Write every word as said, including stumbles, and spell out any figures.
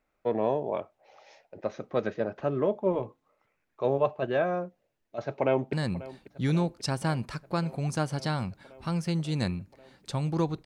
o no, bueno. Entonces, pues decían, ¿estás loco? ¿Cómo vas para allá? ¿Vas a poner un... 는 윤옥 자산 탁관 공사 사장 황센쥐는 정부로부터